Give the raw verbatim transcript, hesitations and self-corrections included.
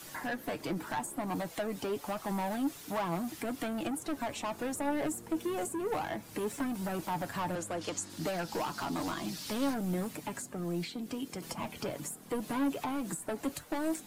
Perfect. Impress them on the third date, guacamole? Well, good thing Instacart shoppers are as picky as you are. They find ripe avocados like it's their guac on the line. They are milk expiration date detectives. They bag eggs like the twelve